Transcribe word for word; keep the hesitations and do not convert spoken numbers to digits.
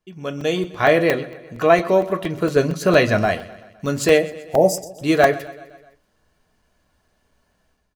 मोननै भाइरेल ग्लाइक'प्र'टिनफोरजों सोलायजानाय मोनसे ह'स्ट-डिराइभ्ड